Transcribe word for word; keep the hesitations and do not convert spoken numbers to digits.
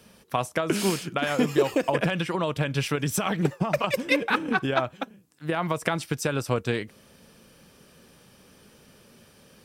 Fast ganz gut. Naja, irgendwie auch authentisch, unauthentisch, würde ich sagen. Aber ja, wir haben was ganz Spezielles heute.